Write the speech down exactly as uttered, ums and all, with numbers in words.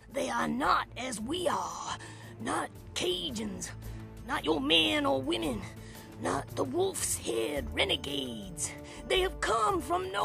They are not as we are. Not Cajuns. Not your men or women. Not the wolf's head renegades. They have come from no